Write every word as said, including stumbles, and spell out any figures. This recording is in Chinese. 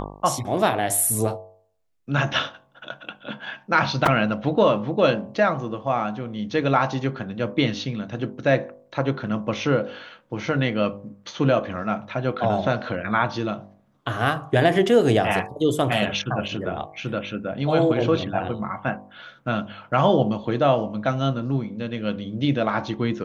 想法来撕。那当那是当然的，不过不过这样子的话，就你这个垃圾就可能就变性了，它就不再，它就可能不是不是那个塑料瓶了，它就可能算哦可燃垃圾了。啊，原来是这个样子，哎它就算可哎，燃是的，是的，垃圾了。是的，是的，因为回哦，收起来会明白了。麻烦。嗯，然后我们回到我们刚刚的露营的那个营地的垃圾规则。